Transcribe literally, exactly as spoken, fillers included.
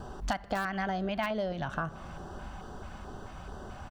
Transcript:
จัดการอะไรไม่ได้เลยเหรอคะ